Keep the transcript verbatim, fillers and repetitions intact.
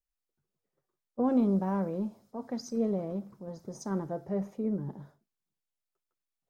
Born in Bari, Boccasile was the son of a perfumer.